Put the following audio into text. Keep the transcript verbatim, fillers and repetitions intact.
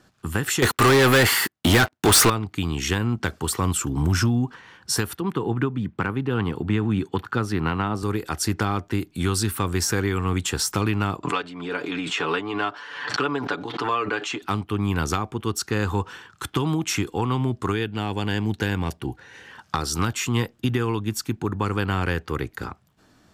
Ve všech projevech jak poslankyň žen, tak poslanců mužů se v tomto období pravidelně objevují odkazy na názory a citáty Josifa Vissarionoviče Stalina, Vladimíra Iljiče Lenina, Klementa Gottwalda či Antonína Zápotockého k tomu či onomu projednávanému tématu a značně ideologicky podbarvená rétorika.